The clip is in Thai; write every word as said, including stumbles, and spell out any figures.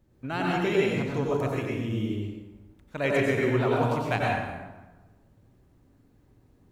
หน้านี้ก็เห็นทำตัวปกติดีใครจะไปรู้ล่ะว่าคิดแบบ